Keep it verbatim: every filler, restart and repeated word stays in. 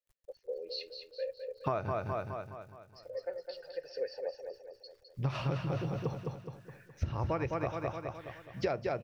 美味しくて、はいはいはいはいはいはい。それがきっかけですごいサバサバサバ。なるほど。サバですか。じゃあじゃあ